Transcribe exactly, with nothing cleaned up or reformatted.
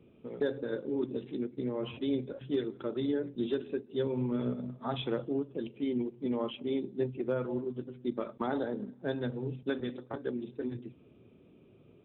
ثلاثة أود ألفين واثنين وعشرين تأخير القضية لجلسة يوم عشرة أود ألفين واثنين وعشرين لانتظار ورود الاختبار، مع العلم أنه لم يتقدم للسنة